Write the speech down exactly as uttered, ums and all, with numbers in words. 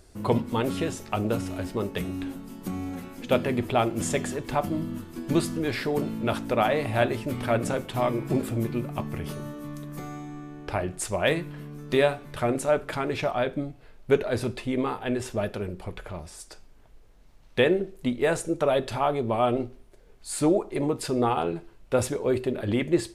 kommt manches anders, als man denkt. Statt der geplanten sechs Etappen mussten wir schon nach drei herrlichen Transalp-Tagen unvermittelt abbrechen. Teil zwei der Transalpkanischer Alpen wird also Thema eines weiteren Podcasts. Denn die ersten drei Tage waren so emotional, dass wir euch den Erlebnisbericht